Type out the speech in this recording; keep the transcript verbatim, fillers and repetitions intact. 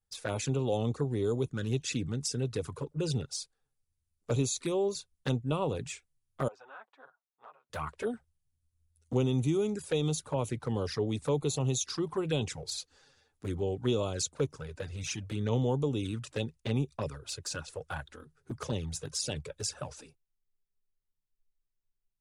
He's fashioned a long career with many achievements in a difficult business. But his skills and knowledge are as an actor, not a doctor. When in viewing the famous coffee commercial, we focus on his true credentials, we will realize quickly that he should be no more believed than any other successful actor who claims that Sanka is healthy.